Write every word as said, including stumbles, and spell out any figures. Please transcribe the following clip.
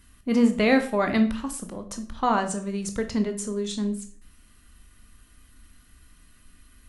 It is therefore impossible to pause over these pretended solutions.